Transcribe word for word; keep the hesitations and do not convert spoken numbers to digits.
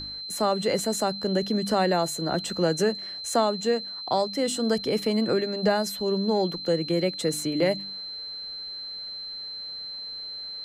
Savcı esas hakkındaki mütalasını açıkladı. Savcı, altı yaşındaki Efe'nin ölümünden sorumlu oldukları gerekçesiyle